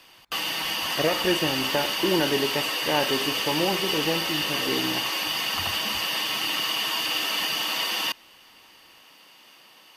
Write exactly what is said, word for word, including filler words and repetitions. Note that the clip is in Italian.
Rappresenta una delle cascate più famose presenti in Sardegna.